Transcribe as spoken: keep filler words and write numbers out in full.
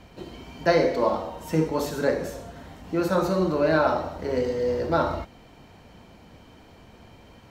ダイエットは成功しづらいです。有酸素運動や、えー、まあ